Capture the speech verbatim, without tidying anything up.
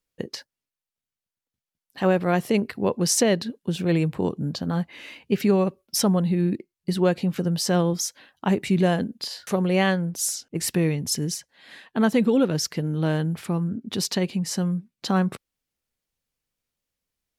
it. However, I think what was said was really important. And I, if you're someone who is working for themselves, I hope you learnt from Leanne's experiences. And I think all of us can learn from just taking some time.